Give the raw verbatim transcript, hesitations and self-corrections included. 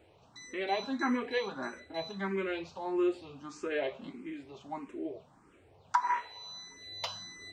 And I think I'm okay with that. I think I'm going to install this and just say I can't use this one tool.